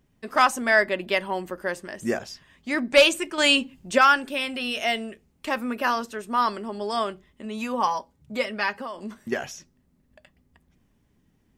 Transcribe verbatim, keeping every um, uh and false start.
across America to get home for Christmas. Yes. You're basically John Candy and Kevin McAllister's mom in Home Alone in the U-Haul getting back home. Yes.